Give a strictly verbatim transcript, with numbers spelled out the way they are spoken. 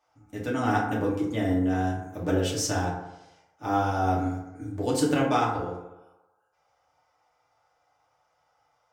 Ito na nga, nabanggit niya na abala siya sa, um, bukod sa trabaho